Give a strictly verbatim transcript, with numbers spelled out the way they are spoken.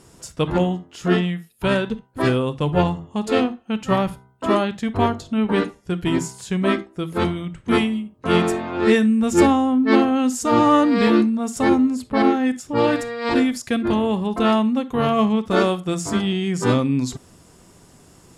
The poultry fed, fill the water trough. Try to partner with the beasts to make the food we eat. In the summer sun, in the sun's bright light, leaves can pull down the growth of the seasons.